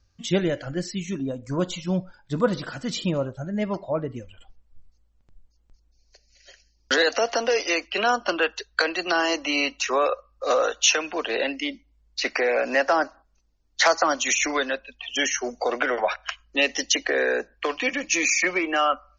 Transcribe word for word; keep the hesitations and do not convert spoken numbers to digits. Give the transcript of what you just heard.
제리아 단데 시주리아 교치중 저버지 같이 친여를 단데 네버 콜레디어 레타 단데 기나 단데 컨디나에 디 저 첨부레 엔디 지그 내다 차장 주슈에네 주슈 거기로 와 네티 지그 도티주 주슈이나